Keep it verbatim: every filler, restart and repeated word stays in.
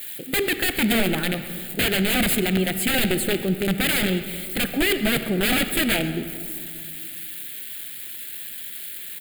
Del Ducato di Milano, guadagnandosi l'ammirazione dei suoi contemporanei, tra cui Niccolò Machiavelli.